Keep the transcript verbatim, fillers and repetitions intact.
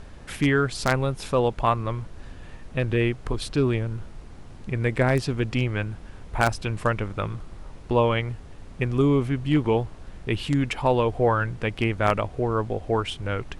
Fear, silence fell upon them, and a postilion, in the guise of a demon, passed in front of them, blowing, in lieu of a bugle, a huge hollow horn that gave out a horrible hoarse note.